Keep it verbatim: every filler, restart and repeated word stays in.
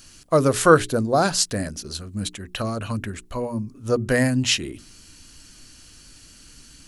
are the first and last stanzas of Mister Todd Hunter's poem, The Banshee.